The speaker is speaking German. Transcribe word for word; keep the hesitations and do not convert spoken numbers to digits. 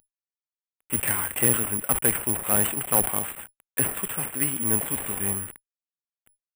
Die Charaktere sind abwechslungsreich und glaubhaft. Es tut fast weh, ihnen zuzusehen.